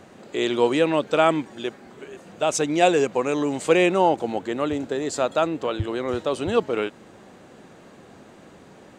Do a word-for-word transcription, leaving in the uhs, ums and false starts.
El gobierno Trump le da señales de ponerle un freno, como que no le interesa tanto al gobierno de Estados Unidos, pero